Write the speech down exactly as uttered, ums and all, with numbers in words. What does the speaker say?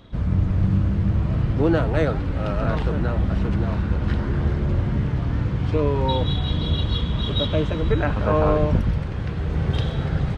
Muna, ngayon. Uh, as of now, as of now. So, punta tayo sa kabila. So,